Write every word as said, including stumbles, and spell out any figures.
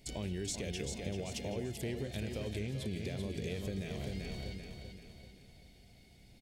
on your schedule and watch all your favorite N F L games when you download the A F N Now app.